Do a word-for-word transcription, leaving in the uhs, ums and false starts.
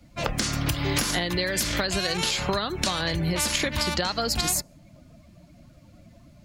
And there's President Trump on his trip to Davos to